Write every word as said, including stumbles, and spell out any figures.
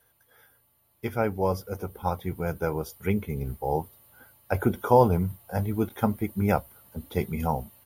If I was at a party where there was drinking involved, I could call him and he would come pick me up and take me home.